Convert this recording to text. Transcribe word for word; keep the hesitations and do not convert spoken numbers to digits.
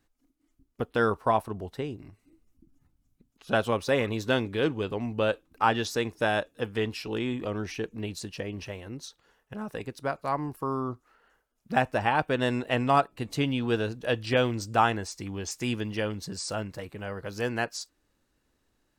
but they're a profitable team. So that's what I'm saying. He's done good with them, but I just think that eventually ownership needs to change hands. And I think it's about time for that to happen and, and not continue with a, a Jones dynasty with Stephen Jones, his son, taking over. Because then that's